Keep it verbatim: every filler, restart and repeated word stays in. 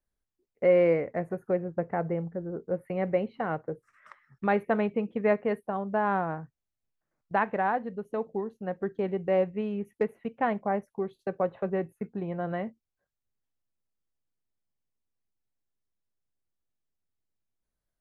É, essas coisas acadêmicas, assim, é bem chatas. Mas também tem que ver a questão da, da grade do seu curso, né? Porque ele deve especificar em quais cursos você pode fazer a disciplina, né?